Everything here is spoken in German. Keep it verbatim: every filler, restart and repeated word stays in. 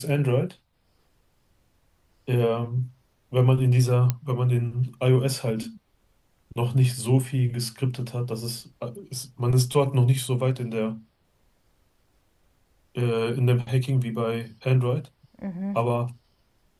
Android. Ähm, wenn man in dieser, wenn man in iOS halt noch nicht so viel geskriptet hat, dass es, es man ist dort noch nicht so weit in der äh, in dem Hacking wie bei Android. Mhm. Aber